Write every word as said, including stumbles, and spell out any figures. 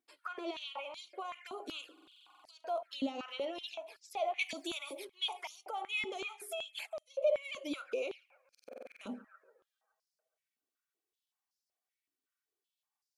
Cuando la agarré en el cuarto y, cuarto, y la agarré en el baño y dije, sé lo que tú tienes, me estás escondiendo. Y yo, sí, estoy escondiendo. Y yo, ¿qué? No.